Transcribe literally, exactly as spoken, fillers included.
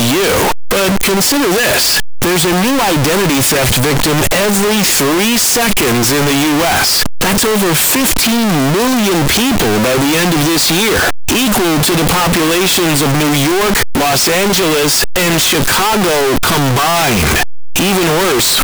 you. But consider this. There's a new identity theft victim every three seconds in the U S That's over fifteen million people by the end of this year, equal to the populations of New York, Los Angeles, and Chicago combined. Even worse,